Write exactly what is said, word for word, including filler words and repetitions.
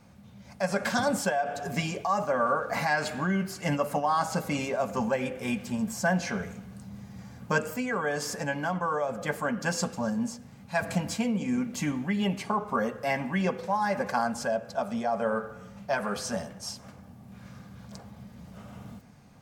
As a concept, the other has roots in the philosophy of the late eighteenth century. But theorists in a number of different disciplines have continued to reinterpret and reapply the concept of the other ever since.